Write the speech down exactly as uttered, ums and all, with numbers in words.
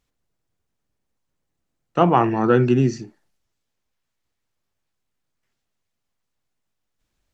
طبعا ما هو ده انجليزي.